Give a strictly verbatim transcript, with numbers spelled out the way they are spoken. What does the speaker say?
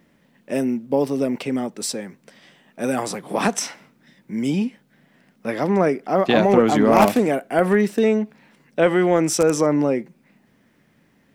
And both of them came out the same. And then I was like, what? Me? Like, I'm like, I, yeah, I'm, I'm laughing off. at everything. Everyone says I'm like,